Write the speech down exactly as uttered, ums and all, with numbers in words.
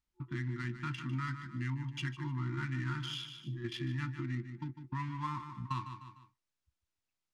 zuten gaitasunak neurtzeko berariaz diseinaturiko proba da.